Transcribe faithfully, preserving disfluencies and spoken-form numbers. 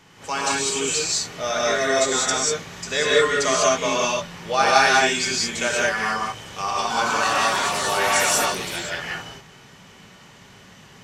Fine Solutions, uh, here in Wisconsin. Today we're going to be talking about why I use this new Jet Camera, uh, on my